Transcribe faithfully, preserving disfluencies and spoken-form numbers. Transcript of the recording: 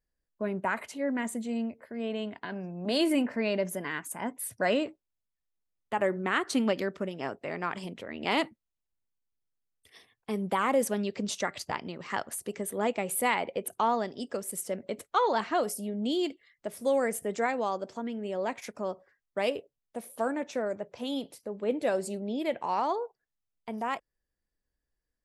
going back to your messaging, creating amazing creatives and assets, right? That are matching what you're putting out there, not hindering it. And that is when you construct that new house. Because like I said, it's all an ecosystem. It's all a house. You need the floors, the drywall, the plumbing, the electrical, right? The furniture, the paint, the windows, you need it all. And that